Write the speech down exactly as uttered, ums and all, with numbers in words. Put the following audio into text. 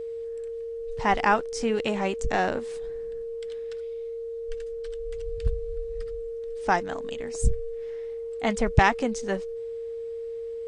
pad out to a height of five millimeters. Enter back into the